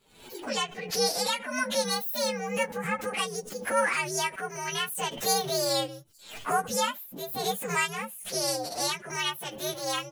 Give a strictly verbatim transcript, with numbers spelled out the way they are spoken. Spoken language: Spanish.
Porque era como que en ese mundo post-apocalíptico había como una suerte de copias de seres humanos que eran como una suerte de